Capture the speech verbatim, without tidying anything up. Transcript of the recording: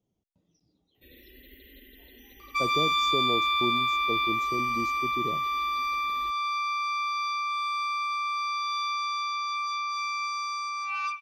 Aquests són els punts que el Consell discutirà.